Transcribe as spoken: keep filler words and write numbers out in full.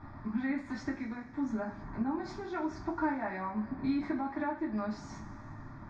że jest coś takiego jak puzzle. No myślę, że uspokajają i chyba kreatywność